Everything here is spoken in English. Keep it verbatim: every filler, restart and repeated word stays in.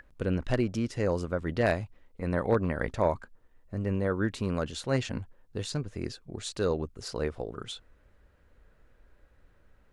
but in the petty details of every day, in their ordinary talk, and in their routine legislation, their sympathies were still with the slaveholders.